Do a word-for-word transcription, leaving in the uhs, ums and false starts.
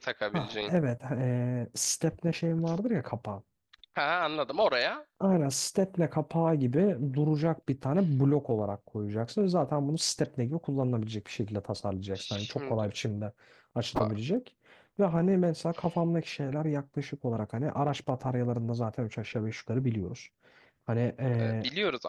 Ha, takabileceğin. evet, e, stepne şeyin vardır ya, kapağı. Ha, anladım oraya. Aynen, stepne kapağı gibi duracak bir tane blok olarak koyacaksın. Zaten bunu stepne gibi kullanılabilecek bir şekilde tasarlayacaksın. Hani çok kolay Şimdi biçimde bak. açılabilecek. Ve hani mesela kafamdaki şeyler yaklaşık olarak, hani araç bataryalarında zaten üç aşağı beş yukarı biliyoruz. Hani e, e, biliyoruz